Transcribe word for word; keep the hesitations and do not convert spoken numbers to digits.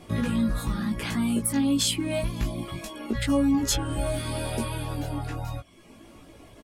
莲花开在雪中间。